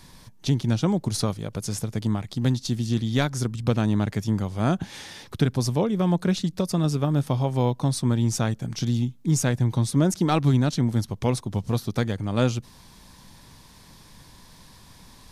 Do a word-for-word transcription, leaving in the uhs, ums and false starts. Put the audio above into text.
Dzięki naszemu kursowi A B C Strategii Marki będziecie wiedzieli, jak zrobić badanie marketingowe, które pozwoli wam określić to, co nazywamy fachowo consumer insightem, czyli insightem konsumenckim, albo inaczej mówiąc po polsku, po prostu tak jak należy.